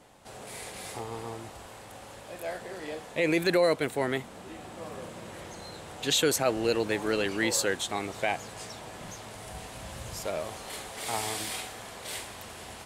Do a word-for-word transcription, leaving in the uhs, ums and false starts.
Um, hey there, here he is. Hey, leave the door open for me. Leave the door open. Just shows how little they've really researched on the facts. So, um,